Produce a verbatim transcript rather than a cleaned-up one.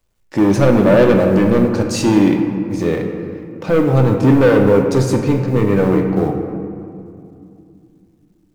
그 사람이 마약을 만들면 같이 이제 팔고 하는 딜러 뭐 제시 핑크맨이라고 있고